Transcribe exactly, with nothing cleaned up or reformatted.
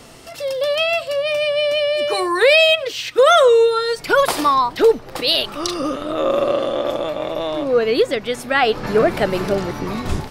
Please. Green shoes. Too small. Too big. Ooh, these are just right. You're coming home with me.